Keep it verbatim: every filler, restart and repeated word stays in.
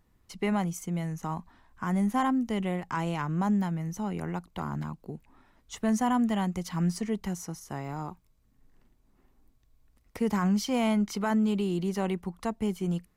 집에만 있으면서 아는 사람들을 아예 안 만나면서 연락도 안 하고 주변 사람들한테 잠수를 탔었어요. 그 당시엔 집안일이 이리저리 복잡해지니까